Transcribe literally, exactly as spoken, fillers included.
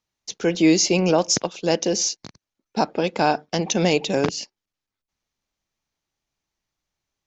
It's producing lots of lettuce, paprika and tomatoes.